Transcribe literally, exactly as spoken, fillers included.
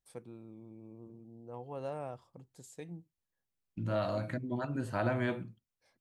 في ال... إن هو ده خريطة السجن. ده كان مهندس عالمي يا ابني.